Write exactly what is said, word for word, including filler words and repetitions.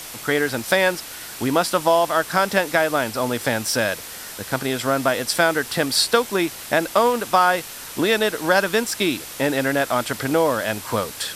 creators and fans. We must evolve our content guidelines, OnlyFans said. The company is run by its founder, Tim Stokely, and owned by Leonid Radovinsky, an internet entrepreneur, end quote.